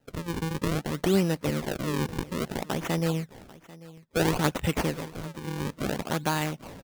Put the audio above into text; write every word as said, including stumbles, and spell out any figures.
doing the things that we like sending really nice pictures or buy